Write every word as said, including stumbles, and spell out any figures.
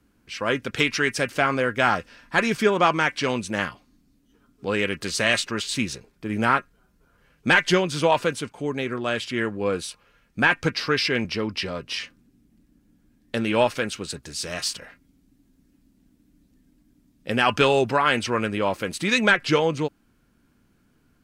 right? The Patriots had found their guy. How do you feel about Mac Jones now? Well, he had a disastrous season, did he not? Mac Jones' offensive coordinator last year was Matt Patricia and Joe Judge. And the offense was a disaster. And now Bill O'Brien's running the offense. Do you think Mac Jones will